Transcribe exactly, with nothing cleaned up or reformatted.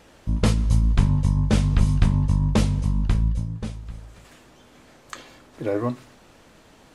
G'day everyone.